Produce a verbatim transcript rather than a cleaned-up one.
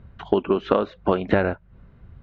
خودروساز پایینتر